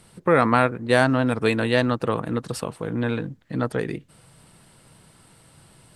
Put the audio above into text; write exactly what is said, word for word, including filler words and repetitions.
Programar ya no en Arduino, ya en otro, en otro software, en el, en otro I D E.